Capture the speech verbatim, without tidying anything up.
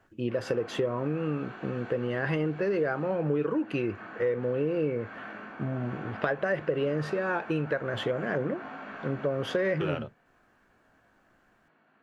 y la selección tenía gente, digamos, muy rookie, eh, muy mm, falta de experiencia internacional, ¿no? Entonces, claro.